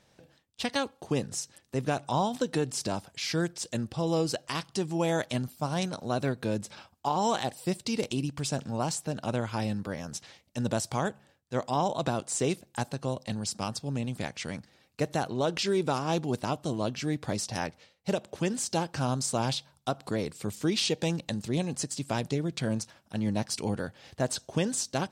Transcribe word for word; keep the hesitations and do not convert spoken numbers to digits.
Check out Quince. They've got all the good stuff, shirts and polos, activewear, and fine leather goods, all at fifty to eighty percent less than other high-end brands. And the best part? They're all about safe, ethical, and responsible manufacturing. Get that luxury vibe without the luxury price tag. Hit up quince.com slash upgrade for free shipping and three sixty-five day returns on your next order. That's quince.com